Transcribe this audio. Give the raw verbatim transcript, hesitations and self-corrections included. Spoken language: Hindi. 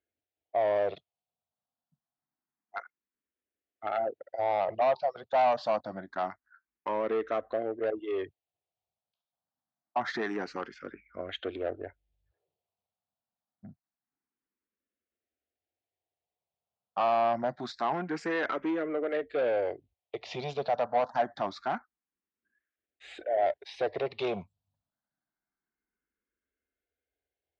और अ अ, नॉर्थ अमेरिका और साउथ अमेरिका और एक आपका हो गया ये ऑस्ट्रेलिया सॉरी, सॉरी ऑस्ट्रेलिया हो गया। हुँ। अ, मैं पूछता हूँ जैसे अभी हम लोगों ने एक एक सीरीज़ देखा था बहुत हाइप था उसका स अ, सेक्रेड गेम।